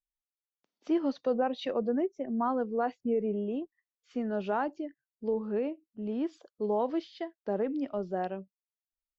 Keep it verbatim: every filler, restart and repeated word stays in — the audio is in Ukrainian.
Ці господарчі одиниці мали власні ріллі, сіножаті, луги, ліс, ловища та рибні озера.